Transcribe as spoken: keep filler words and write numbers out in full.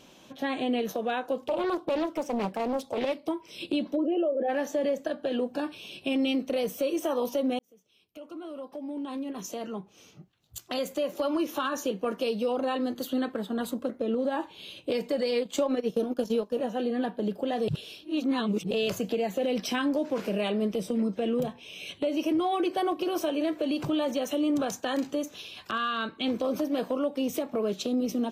en el sobaco, todos los pelos que se me caen los colecto y pude lograr hacer esta peluca en entre seis a doce meses. Creo que me duró como un año en hacerlo. Este fue muy fácil porque yo realmente soy una persona súper peluda. Este de hecho me dijeron que si yo quería salir en la película de eh, si quería hacer el chango porque realmente soy muy peluda. Les dije no, ahorita no quiero salir en películas, ya salen bastantes. Ah, entonces mejor lo que hice, aproveché y me hice una